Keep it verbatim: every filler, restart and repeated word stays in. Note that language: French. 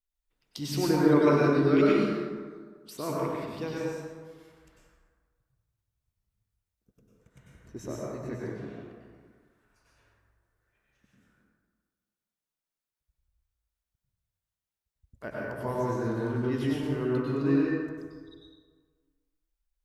Qui sont les meilleurs data delivery? Simple, efficace. C'est ça, exactement. Ouais, enfin, c'est la question que je viens de te poser.